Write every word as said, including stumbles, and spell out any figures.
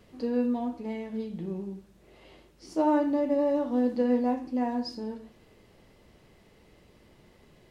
de Montclair et Doux. Sonne l'heure de la classe.